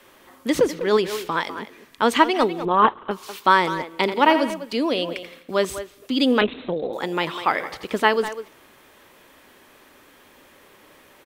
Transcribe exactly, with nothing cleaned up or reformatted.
This is really fun. I was having a lot of fun, and what I was doing was feeding my soul and my heart, because I was